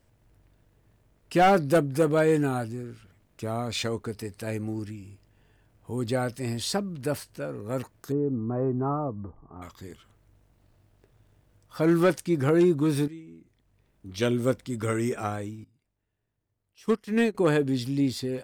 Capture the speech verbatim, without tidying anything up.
क्या दबदबाए नादिर, क्या शौकत तैमूरी, हो जाते हैं सब दफ्तर गर्क़े मैनाब आखिर। खलवत की घड़ी गुजरी, जलवत की घड़ी आई, छुटने को है बिजली से